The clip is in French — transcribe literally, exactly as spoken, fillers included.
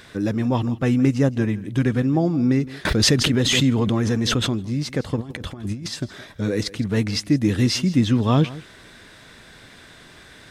La mémoire non pas immédiate de l'événement, mais celle qui va suivre dans les années soixante-dix, quatre-vingts, quatre-vingt-dix. Est-ce qu'il va exister des récits, des ouvrages